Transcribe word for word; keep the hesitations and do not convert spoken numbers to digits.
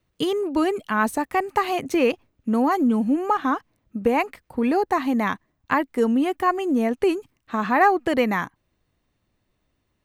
ᱤᱧ ᱵᱟᱹᱧ ᱟᱸᱥ ᱟᱠᱟᱱ ᱛᱟᱦᱮᱸᱜ ᱡᱮ ᱱᱚᱶᱟ ᱧᱩᱦᱩᱢ ᱢᱟᱦᱟ ᱵᱮᱝᱠ ᱠᱷᱩᱞᱟᱹᱣ ᱛᱟᱦᱮᱱᱟ ᱟᱨ ᱠᱟᱹᱢᱤᱭᱟᱹ ᱠᱟᱹᱢᱤ ᱧᱮᱞᱛᱮᱧ ᱦᱟᱦᱟᱲᱟ ᱩᱛᱟᱹᱨᱮᱱᱟ ᱾